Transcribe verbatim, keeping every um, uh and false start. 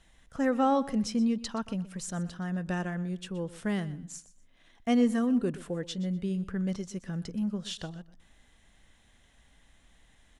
Clerval continued talking for some time about our mutual friends, and his own good fortune in being permitted to come to Ingolstadt.